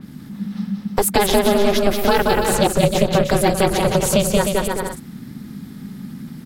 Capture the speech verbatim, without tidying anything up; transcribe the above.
Скажи мне, что в Фарбакс я плачу только за тех, кто сидит.